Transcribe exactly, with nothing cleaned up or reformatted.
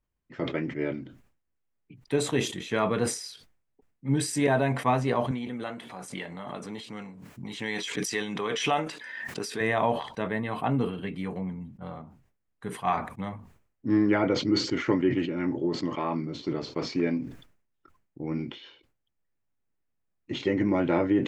verbrennt werden. Das ist richtig, ja, aber das müsste ja dann quasi auch in jedem Land passieren, ne? Also nicht nur, nicht nur jetzt speziell in Deutschland, das wäre ja auch, da wären ja auch andere Regierungen äh, gefragt, ne? Ja, das müsste schon wirklich in einem großen Rahmen müsste das passieren. Und ich denke mal, da wird